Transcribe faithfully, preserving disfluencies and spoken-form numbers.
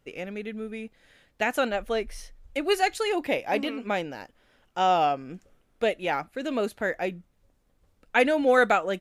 the animated movie. That's on Netflix. It was actually okay. I mm-hmm. didn't mind that. Um, but yeah, for the most part, I I know more about like